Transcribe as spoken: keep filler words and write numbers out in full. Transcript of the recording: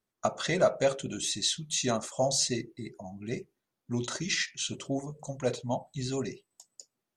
Après la perte de ses soutiens français et anglais, l'Autriche se trouve complètement isolée.